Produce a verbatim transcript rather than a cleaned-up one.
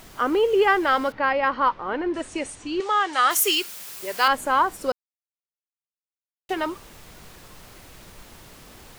Amelia नामकायाः आनन्दस्य सीमा नासीत् यदा सा स्व